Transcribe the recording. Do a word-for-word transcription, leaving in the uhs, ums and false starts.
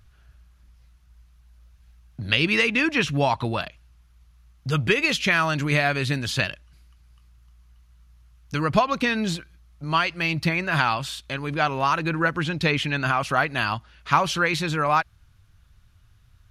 Maybe they do just walk away. The biggest challenge we have is in the Senate. The Republicans might maintain the House, and we've got a lot of good representation in the House right now. House races are a lot